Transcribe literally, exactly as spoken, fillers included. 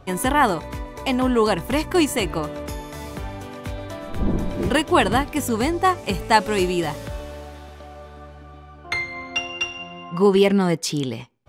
encerrado, en un lugar fresco y seco. Recuerda que su venta está prohibida. Gobierno de Chile.